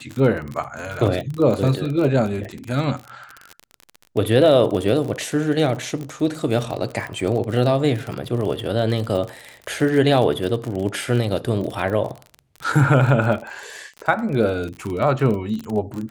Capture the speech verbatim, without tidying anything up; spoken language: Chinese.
几个人吧，两三个、三四个这样就顶香了。我觉得，我觉得我吃日料吃不出特别好的感觉，我不知道为什么，就是我觉得那个吃日料，我觉得不如吃那个炖五花肉。他那个主要就我不